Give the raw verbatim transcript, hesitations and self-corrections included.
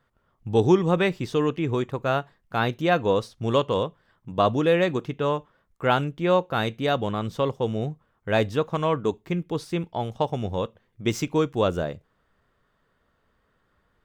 বহুলভাৱে সিঁচৰতি হৈ থকা কাঁইটীয়া গছ মূলতঃ বাবুলেৰে গঠিত ক্ৰান্তীয় কাঁইটীয়া বনাঞ্চলসমূহ ৰাজ্যখনৰ দক্ষিণ-পশ্চিম অংশসমূহত বেছিকৈ পোৱা যায়।